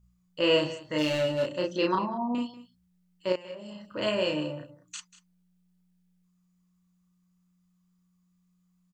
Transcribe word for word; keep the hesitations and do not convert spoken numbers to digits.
Este, el clima hoy es, eh,